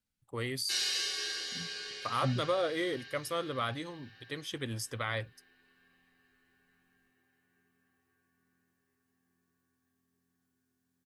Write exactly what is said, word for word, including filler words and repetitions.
كويس. فقعدنا مم. بقى ايه الكام سنه اللي بعديهم بتمشي بالاستبعاد.